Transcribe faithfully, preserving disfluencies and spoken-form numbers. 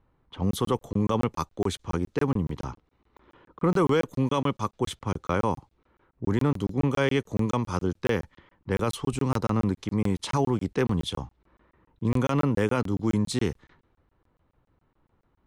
정서적 공감을 받고 싶어 하기 때문입니다. 그런데 왜 공감을 받고 싶어 할까요? 우리는 누군가에게 공감받을 때 내가 소중하다는 느낌이 차오르기 때문이죠. 인간은 내가 누구인지